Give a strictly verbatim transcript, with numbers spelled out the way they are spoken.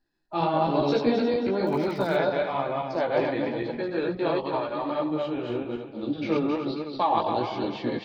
啊，我这边因为我是在啊，在北美这边这边的交通啊，一般都是可能是上网的时候去